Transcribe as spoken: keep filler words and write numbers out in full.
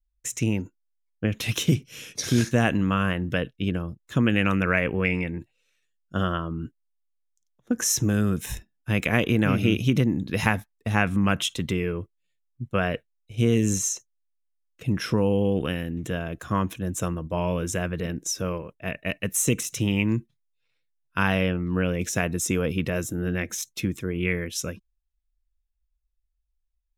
sixteen. We have to keep keep that in mind. But, you know, coming in on the right wing and um, looks smooth. Like, I, you know, mm-hmm. he, he didn't have, have much to do, but his control and uh, confidence on the ball is evident. So at, at sixteen, I am really excited to see what he does in the next two, three years. Like,